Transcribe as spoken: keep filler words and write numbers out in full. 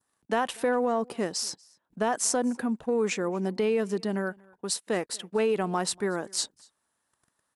That farewell kiss, that sudden composure when the day of the dinner was fixed, weighed on my spirits.